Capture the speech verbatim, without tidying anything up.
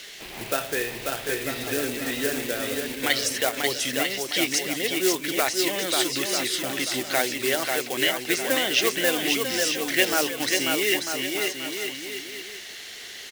Magistrat Fortuné qui exprimait préoccupation sur le dossier sous Petro-Caribéen fait connaître le président Jovenel Moïse, très mal conseillé.